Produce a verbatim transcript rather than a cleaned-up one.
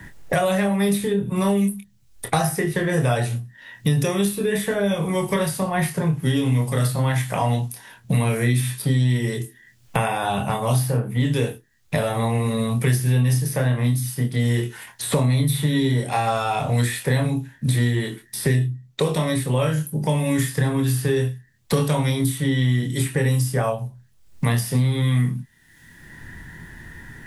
ela realmente não aceite a verdade. Então isso deixa o meu coração mais tranquilo, o meu coração mais calmo, uma vez que a, a nossa vida ela não precisa necessariamente seguir somente a, um extremo de ser totalmente lógico, como um extremo de ser totalmente experiencial, mas sim